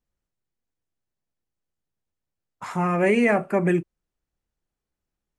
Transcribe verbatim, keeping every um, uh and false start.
हाँ भाई आपका बिल्कुल।